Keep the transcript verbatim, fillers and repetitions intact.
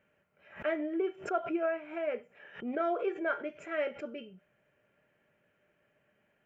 and lift up your heads. Now is not the time to be